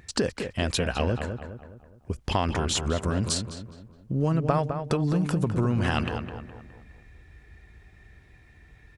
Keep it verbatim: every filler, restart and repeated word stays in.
Stick, answered Alec, with ponderous reverence, one about the length of a broom handle.